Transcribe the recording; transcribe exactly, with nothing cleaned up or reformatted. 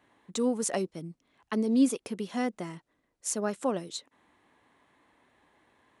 The door was open, and the music could be heard there, so I followed.